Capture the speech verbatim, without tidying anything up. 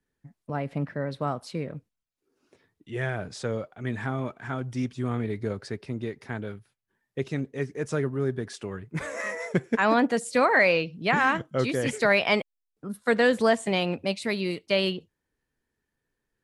life and career as well too. Yeah. So, I mean, how, how deep do you want me to go? Cause it can get kind of, it can, it, it's like a really big story. I want the story. Yeah. Okay. Juicy story. And for those listening, make sure you stay